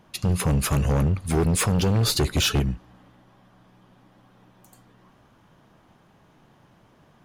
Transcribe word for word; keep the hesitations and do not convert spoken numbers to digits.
Die Rechnungen von Van Horn wurden von John Lustig geschrieben.